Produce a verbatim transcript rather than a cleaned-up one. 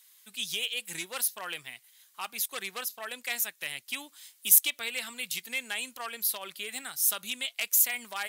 क्योंकि ये एक रिवर्स प्रॉब्लम है, आप इसको रिवर्स प्रॉब्लम कह सकते हैं। क्यों? इसके पहले हमने जितने नाइन प्रॉब्लम सॉल्व किए थे ना, सभी में एक्स एंड वाई